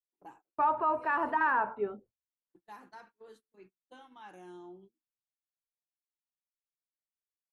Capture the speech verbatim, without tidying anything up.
Tá. Qual foi o cardápio? O cardápio hoje foi camarão,